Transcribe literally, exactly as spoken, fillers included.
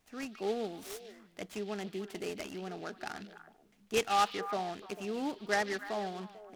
three goals that you want to do today that you want to work on. Get off your phone. If you grab your phone